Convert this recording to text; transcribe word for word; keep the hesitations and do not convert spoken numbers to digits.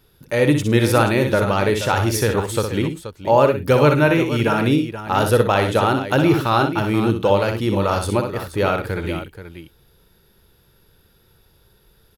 ایرج مرزا نے دربار شاہی سے رخصت لی اور گورنر ایرانی آذربائیجان علی خان امین الدولہ کی ملازمت اختیار کر لی۔